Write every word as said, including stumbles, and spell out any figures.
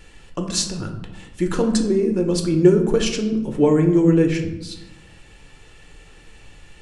Understand, if you come to me, there must be no question of worrying your relations.